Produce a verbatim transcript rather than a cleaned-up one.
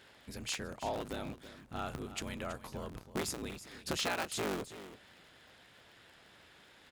I'm sure all of them uh, who have joined our club recently. So shout out to